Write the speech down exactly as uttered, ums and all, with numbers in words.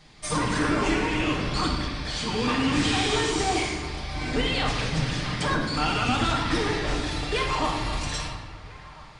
まだまだ